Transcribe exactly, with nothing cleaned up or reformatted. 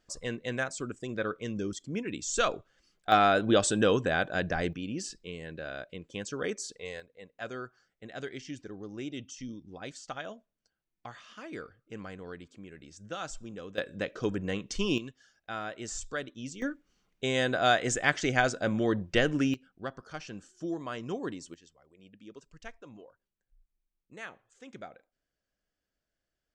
and, and that sort of thing that are in those communities. So uh, we also know that uh, diabetes and uh, and cancer rates and and other and other issues that are related to lifestyle are higher in minority communities. Thus, we know that that COVID nineteen uh, is spread easier and uh, is actually has a more deadly repercussion for minorities, which is why we need to be able to protect them more. Now, think about it.